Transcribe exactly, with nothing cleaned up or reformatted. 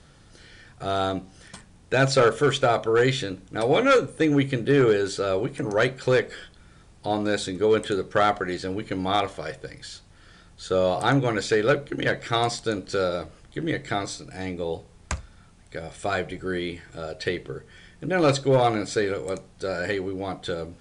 Um, that's our first operation. Now, one other thing we can do is uh, we can right-click on this and go into the properties, and we can modify things. So I'm going to say, let give me a constant, uh, give me a constant angle, like a five degree uh, taper, and then let's go on and say that what, uh, hey, we want uh,